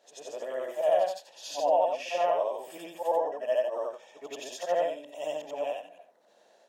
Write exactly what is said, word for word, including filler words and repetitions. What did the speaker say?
This is a very fast, small, and shallow feed-forward network which is trained end-to-end.